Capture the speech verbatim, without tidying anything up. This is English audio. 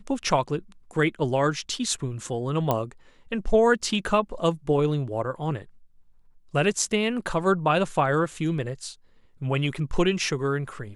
of chocolate, grate a large teaspoonful in a mug, and pour a teacup of boiling water on it. Let it stand covered by the fire a few minutes, and when you can put in sugar and cream.